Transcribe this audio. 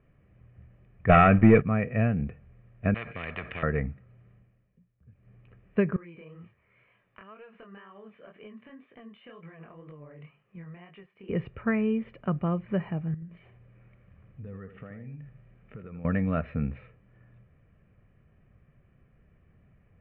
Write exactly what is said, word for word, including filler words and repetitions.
God be at my end and at my departing. The greeting. Out of the mouths of infants and children, O Lord, your majesty is praised above the heavens. The refrain for the morning lessons.